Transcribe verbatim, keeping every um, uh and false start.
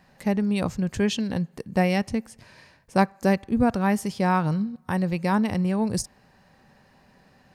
Academy of Nutrition and Dietetics sagt seit über dreißig Jahren, eine vegane Ernährung ist